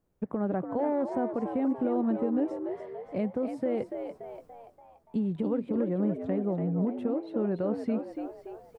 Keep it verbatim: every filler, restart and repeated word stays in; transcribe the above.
con otra cosa, por ejemplo, ¿me entiendes? Entonces, y yo, por ejemplo, yo me distraigo mucho, sobre todo si